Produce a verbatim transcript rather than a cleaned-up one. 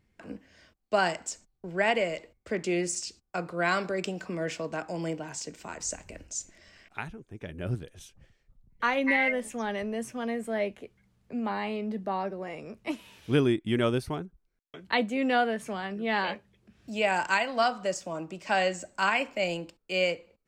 But Reddit produced a groundbreaking commercial that only lasted five seconds. I don't think I know this. I know this one, and this one is like mind-boggling. Lily, you know this one? I do know this one, yeah. Yeah, I love this one because I think it